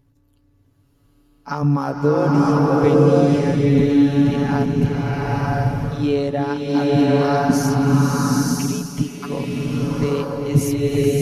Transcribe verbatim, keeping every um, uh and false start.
Amadori venía de atrás y era además crítico de especie.